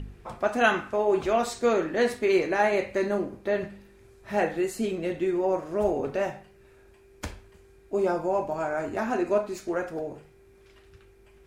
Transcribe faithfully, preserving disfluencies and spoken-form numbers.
Pappa trampade och jag skulle spela efter noten. Herre signe du och råde. Och jag var bara, jag hade gått i skola två år.